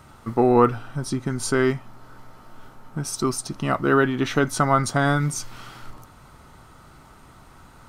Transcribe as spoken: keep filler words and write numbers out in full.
The board, as you can see, they're still sticking up there ready to shred someone's hands.